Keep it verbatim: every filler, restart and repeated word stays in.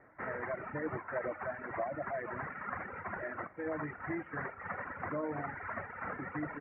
They got a table set up down here by the hydrant, and the sale of these t-shirts go to teachers.